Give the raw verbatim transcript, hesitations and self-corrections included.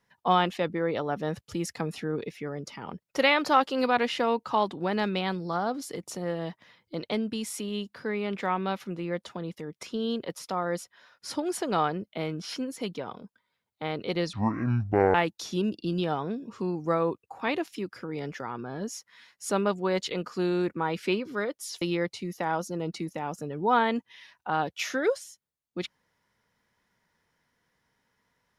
on February eleventh. Please come through if you're in town. Today I'm talking about a show called When a Man Loves. It's a an N B C Korean drama from the year twenty thirteen. It stars Song Seung-eun and Shin Se-kyung. And it is written by Kim In-young, who wrote quite a few Korean dramas, some of which include my favorites, the year two thousand and two thousand one, uh, Truth, which